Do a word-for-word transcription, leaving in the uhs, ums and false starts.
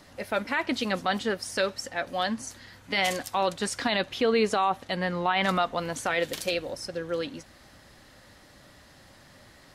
If I'm packaging a bunch of soaps at once, then I'll just kind of peel these off and then line them up on the side of the table so they're really easy.